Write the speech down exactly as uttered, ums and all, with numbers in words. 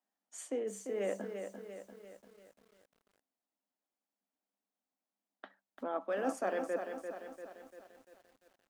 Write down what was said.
Sì, sì. No, quello sarebbe